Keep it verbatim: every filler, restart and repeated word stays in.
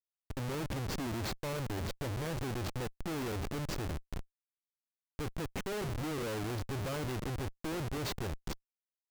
emergency responders to hazardous materials incidents. The Patrol Bureau was divided into four districts: